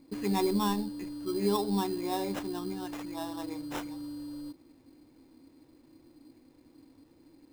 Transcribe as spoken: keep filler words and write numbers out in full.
En alemán, estudió Humanidades en la Universidad de Valencia.